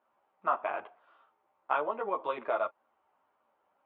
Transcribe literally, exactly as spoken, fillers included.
Not bad. I wonder what Blade got up.